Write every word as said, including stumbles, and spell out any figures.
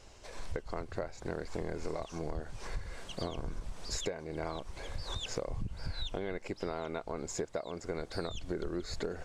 the contrast and everything is a lot more um, standing out. So I'm going to keep an eye on that one and see if that one's going to turn out to be the rooster.